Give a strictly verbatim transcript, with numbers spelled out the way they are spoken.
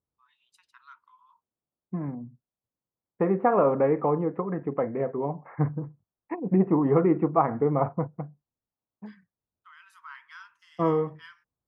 Chắc chắn là có. Ừm. Thế thì chắc là ở đấy có nhiều chỗ để chụp ảnh đẹp, đúng không? Đi chủ yếu đi chụp ảnh thôi mà. Chủ yếu là chụp ảnh á, thì Ừ. em